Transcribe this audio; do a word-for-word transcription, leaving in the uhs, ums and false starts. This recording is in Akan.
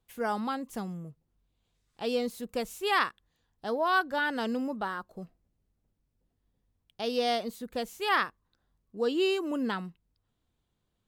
firi ɔmantam mu. Ɛyɛ nsu kɛse a ɛwɔ Ghana no mu baako. Ɛyɛ nsu kɛse a wɔyi mu nam.